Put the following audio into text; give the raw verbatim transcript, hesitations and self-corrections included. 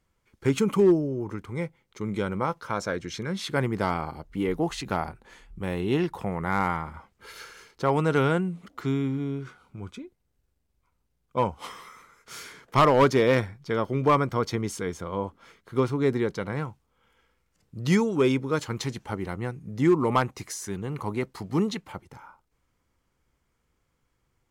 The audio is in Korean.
베이션토를 통해 존귀한 음악 가사해 주시는 시간입니다. 비의 곡 시간, 매일 코나. 자, 오늘은 그 뭐지? 어 바로 어제 제가 공부하면 더 재밌어 해서 그거 소개해드렸잖아요. 뉴 웨이브가 전체 집합이라면 뉴 로만틱스는 거기에 부분 집합이다.